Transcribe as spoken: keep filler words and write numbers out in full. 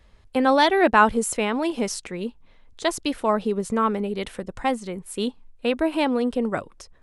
In a letter about his family history, just before he was nominated for the presidency, Abraham Lincoln wrote,